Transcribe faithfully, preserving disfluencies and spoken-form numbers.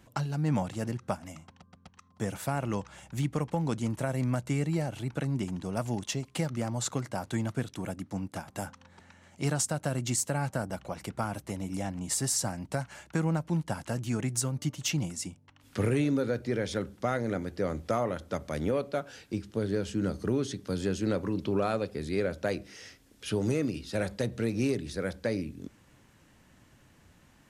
alla memoria del pane. Per farlo, vi propongo di entrare in materia riprendendo la voce che abbiamo ascoltato in apertura di puntata. Era stata registrata da qualche parte negli anni sessanta per una puntata di Orizzonti Ticinesi. Prima da tirare il pane la mettevo in tavola, sta pagnota, e faceva su una croce, e faceva su una brontolata che si era stai, su me, sarà stai preghieri, sarà stai...